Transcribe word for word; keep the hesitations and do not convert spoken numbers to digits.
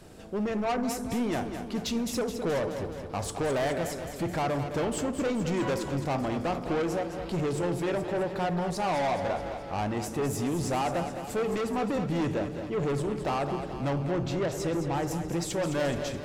uma enorme espinha que tinha em seu corpo. As colegas ficaram tão surpreendidas com o tamanho da coisa que resolveram colocar mãos à obra. A anestesia usada foi mesmo a bebida, e o resultado não podia ser o mais impressionante.